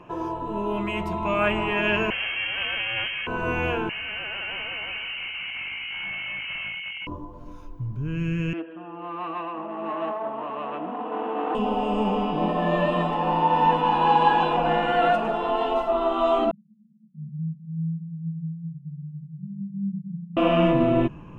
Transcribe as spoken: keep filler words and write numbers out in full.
womit Panie